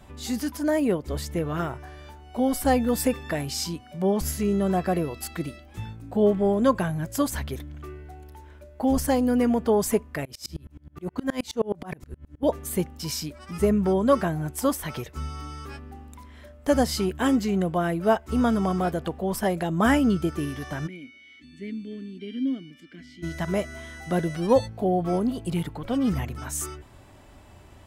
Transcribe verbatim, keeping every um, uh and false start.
手術内容としては、虹彩を切開し房水の流れを作り、肛房の眼圧を下げる。虹彩の根元を切開し緑内障バルブを設置し前房の眼圧を下げる。ただしアンジーの場合は今のままだと虹彩が前に出ているため前房に入れるのは難しいためバルブを肛房に入れることになります。